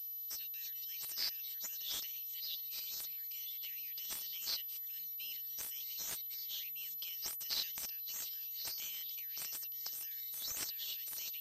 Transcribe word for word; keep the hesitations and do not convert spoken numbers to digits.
There's no better place to shop for Mother's Day than Whole Foods Market. They're your destination for unbeatable savings, premium gifts to show-stopping flowers, and irresistible desserts. Start by saving